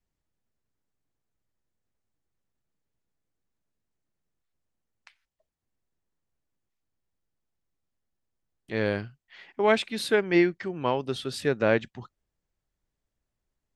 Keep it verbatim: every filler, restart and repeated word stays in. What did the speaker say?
É. Eu acho que isso é meio que o mal da sociedade,